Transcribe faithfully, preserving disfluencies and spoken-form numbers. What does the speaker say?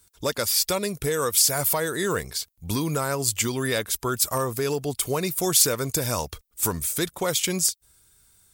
Like a stunning pair of sapphire earrings, Blue Nile's jewelry experts are available twenty-four seven to help. From fit questions